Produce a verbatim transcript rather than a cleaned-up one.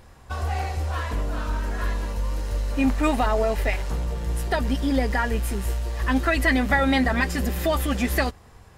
Improve our welfare, stop the illegalities, and create an environment that matches the falsehood you sell.